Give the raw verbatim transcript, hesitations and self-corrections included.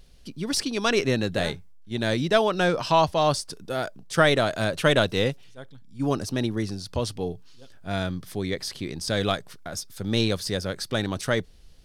you're risking your money at the end of the day. Yeah. You know, you don't want no half-assed uh, trade uh, trade idea. Exactly. You want as many reasons as possible yep. um, before you executing. So, like, as for me, obviously, as I explained in my trade